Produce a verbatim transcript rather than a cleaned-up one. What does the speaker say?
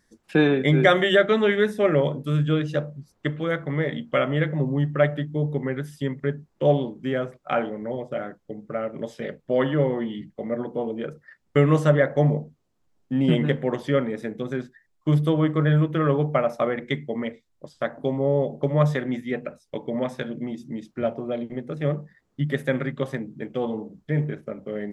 Sí, En sí. cambio, ya cuando vives solo, entonces yo decía, pues, ¿qué podía comer? Y para mí era como muy práctico comer siempre todos los días algo, ¿no? O sea, comprar, no sé, pollo y comerlo todos los días, pero no sabía cómo, ni en qué porciones. Entonces, justo voy con el nutriólogo para saber qué comer, o sea, cómo, cómo hacer mis dietas o cómo hacer mis, mis platos de alimentación y que estén ricos en, en todos los nutrientes, tanto en